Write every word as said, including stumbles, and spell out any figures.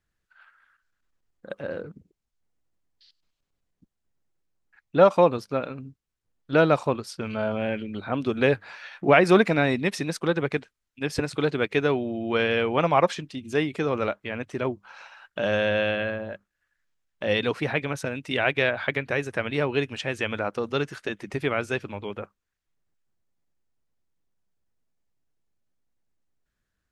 آه، لا خالص، لا. لا لا خالص، ما ما الحمد لله. وعايز اقول لك انا نفسي الناس كلها تبقى كده. نفسي الناس كلها تبقى كده و... وانا ما اعرفش انت زي كده ولا لا. يعني انت لو آه... آه، لو في حاجه مثلا، انت حاجه حاجه انت عايزه تعمليها وغيرك مش عايز يعملها، هتقدري تخت... تتفقي معاه ازاي في الموضوع ده؟